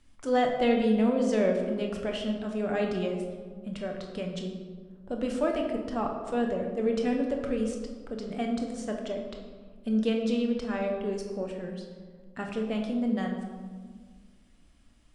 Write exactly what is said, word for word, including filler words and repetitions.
"Let there be no reserve in the expression of your ideas," interrupted Genji. But before they could talk further, the return of the priest put an end to the subject, and Genji retired to his quarters, after thanking the nuns